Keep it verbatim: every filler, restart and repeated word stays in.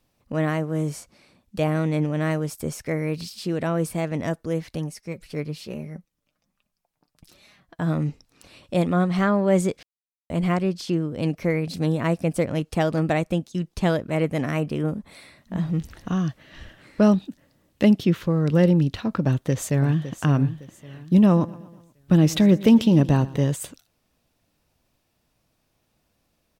when I was down and when I was discouraged, she would always have an uplifting scripture to share. Um, and Mom, how was it and how did you encourage me? I can certainly tell them, but I think you tell it better than I do. Um, ah, well, thank you for letting me talk about this, Sarah. This, Sarah. Um, this, Sarah. You know, when I started thinking about this,